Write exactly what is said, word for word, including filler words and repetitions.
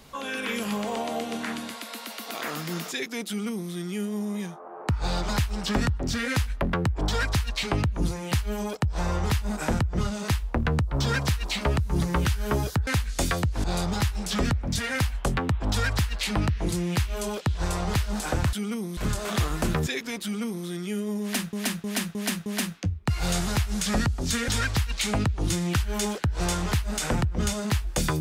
I'm addicted to losing you, yeah. I'm addicted, addicted to losing you. I'm, I'm addicted to losing you. I'm addicted, addicted to losing you. I'm, to lose. I'm addicted to losing you. I'm addicted, addicted to losing you. I'm, I'm